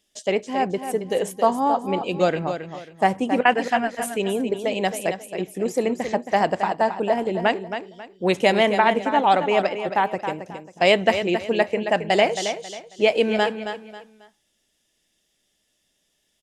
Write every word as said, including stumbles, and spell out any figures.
اشتريتها بتسد قسطها من ايجارها، فهتيجي بعد خمس سنين بتلاقي نفسك الفلوس اللي انت خدتها دفعتها كلها للبنك، وكمان بعد كده العربيه بقت بتاعتك انت، فيا الدخل يدخل لك انت ببلاش يا اما